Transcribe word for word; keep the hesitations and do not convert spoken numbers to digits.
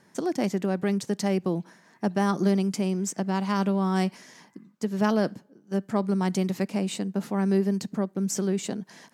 facilitator do I bring to the table about learning teams, about how do I develop the problem identification before I move into problem solution?